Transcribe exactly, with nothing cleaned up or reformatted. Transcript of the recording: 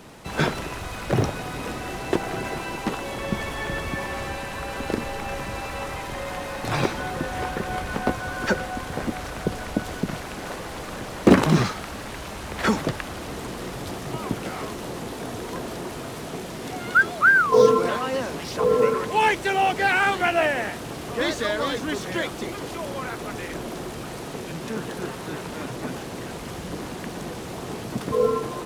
Wait till I get over there! This area is restricted. What happened here?